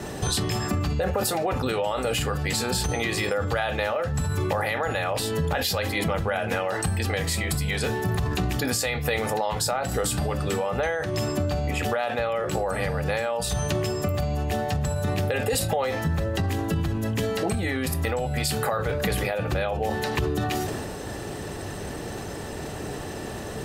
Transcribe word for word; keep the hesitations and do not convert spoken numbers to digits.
Then put some wood glue on those short pieces and use either a brad nailer or hammer nails. I just like to use my brad nailer, it gives me an excuse to use it. Do the same thing with the long side, throw some wood glue on there, use your brad nailer or hammer nails. Then at this point, we used an old piece of carpet because we had it available.